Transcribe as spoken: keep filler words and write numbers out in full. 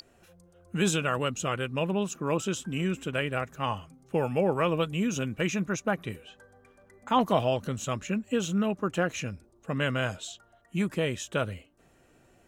Visit our website at multiple sclerosis news today dot com for more relevant news and patient perspectives. Alcohol consumption is no protection from M S. U K study.